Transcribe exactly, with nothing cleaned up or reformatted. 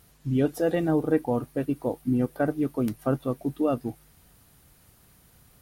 Bihotzaren aurreko aurpegiko miokardioko infartu akutua du.